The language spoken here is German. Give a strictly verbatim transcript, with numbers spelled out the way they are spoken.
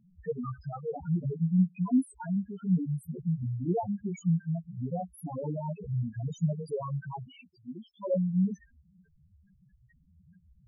gemacht habe, da anwenden ganz einfache Lebensmittel, die jeder am Kühlschrank hat, jeder Sauerland und die ganz schnell besorgen kann, die nicht toll sind.